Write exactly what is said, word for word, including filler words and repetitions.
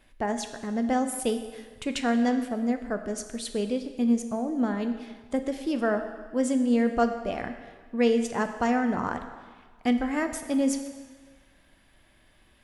Best for Amabel's sake to turn them from their purpose, persuaded in his own mind that the fever was a mere bugbear raised up by Arnaud, and perhaps in his